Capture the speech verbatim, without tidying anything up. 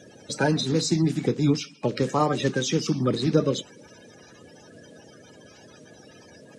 estanys més significatius pel que fa a la vegetació submergida dels